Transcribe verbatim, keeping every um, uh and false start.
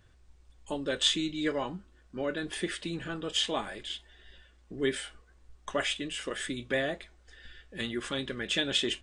On that C D ROM, more than fifteen hundred slides with questions for feedback, and you find them at Genesis